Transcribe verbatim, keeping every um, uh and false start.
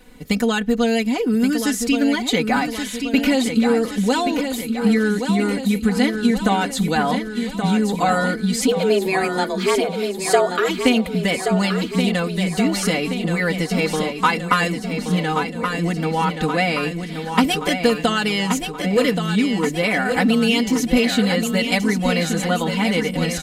I think a lot of people are like, "Hey, who's this Stephen like, hey, Lecce guy?" Because you're well, because you're you're you present your thoughts well. You are you seem to be very level-headed. So I think that when you know you do say we're at the table, I I you know I wouldn't have walked away. I think that the thought is, what if you were there? I mean, the anticipation is that everyone is as level-headed and as